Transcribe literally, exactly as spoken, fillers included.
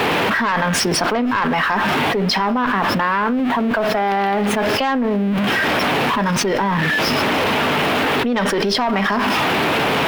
หาหนังสือสักเล่มอ่านไหมคะตื่นเช้ามาอาบน้ำทำกาแฟสักแก้วนึงหาหนังสืออ่านมีหนังสือที่ชอบไหมคะ